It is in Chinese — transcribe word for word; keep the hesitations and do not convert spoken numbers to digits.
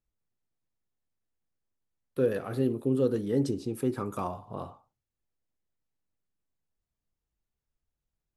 对，而且你们工作的严谨性非常高啊。